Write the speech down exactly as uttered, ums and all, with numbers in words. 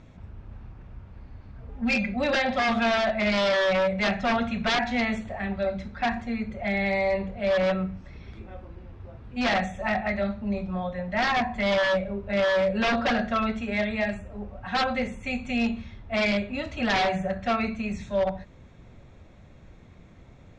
We, we went over uh, the authority budget. I'm going to cut it, and um, yes, I, I don't need more than that. Uh, uh, local authority areas, how the city uh, utilize authorities for